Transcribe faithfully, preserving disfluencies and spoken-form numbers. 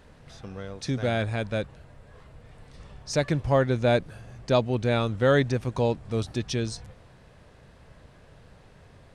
Some rails. Too bad. Had that second part of that double down. Very difficult, those ditches.